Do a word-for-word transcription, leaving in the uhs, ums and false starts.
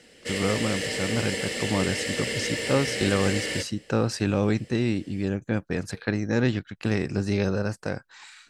Pues luego me lo empezaron a rentar como de cinco pesitos y luego diez pesitos y luego veinte y, y vieron que me podían sacar dinero y yo creo que le- les llegué a dar hasta